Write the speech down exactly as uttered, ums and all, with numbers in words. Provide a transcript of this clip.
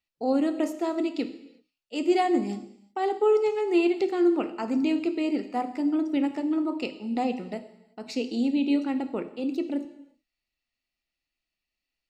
ഓരോ പ്രസ്താവനയ്ക്കും എതിരാണ് ഞാൻ. പലപ്പോഴും ഞങ്ങൾ നേരിട്ട് കാണുമ്പോൾ അതിൻ്റെയൊക്കെ പേരിൽ തർക്കങ്ങളും പിണക്കങ്ങളും ഒക്കെ ഉണ്ടായിട്ടുണ്ട്. പക്ഷേ ഈ വീഡിയോ കണ്ടപ്പോൾ എനിക്ക് പ്ര